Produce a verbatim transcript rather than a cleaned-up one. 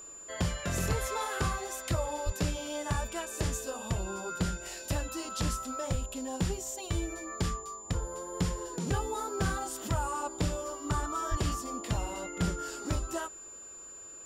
Since my heart is golden, I've got sense to hold in. Tempted just to make an ugly scene. No, I'm not as proper, my money's in copper. Ripped up